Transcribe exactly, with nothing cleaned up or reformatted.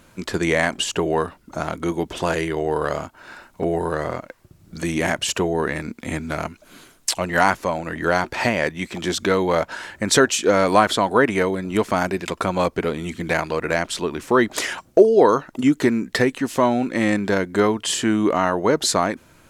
to the App Store, uh, Google Play, or uh, or uh, the App Store in in um, on your iPhone or your iPad, you can just go uh, and search uh, Lifesong Radio, and you'll find it. It'll come up, it'll, and you can download it absolutely free. Or you can take your phone and uh, go to our website,